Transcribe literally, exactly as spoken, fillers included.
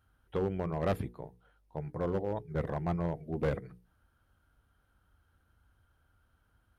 todo un monográfico, con prólogo de Romano Gubern.